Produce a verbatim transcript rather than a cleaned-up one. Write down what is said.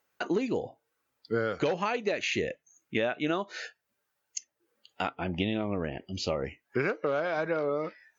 legal. Yeah. Go hide that shit. Yeah, you know. I, I'm getting on a rant. I'm sorry. I, I don't know.